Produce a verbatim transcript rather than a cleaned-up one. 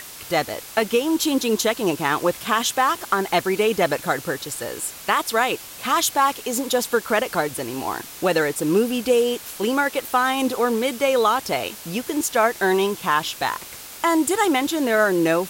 Debit, a game-changing checking account with cash back on everyday debit card purchases. That's right, cash back isn't just for credit cards anymore. Whether it's a movie date, flea market find, or midday latte, you can start earning cash back. And did I mention there are no